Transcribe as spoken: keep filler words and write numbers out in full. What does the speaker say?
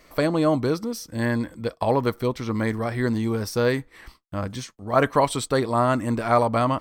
family-owned business, and the, all of the filters are made right here in the U S A, uh, just right across the state line into Alabama.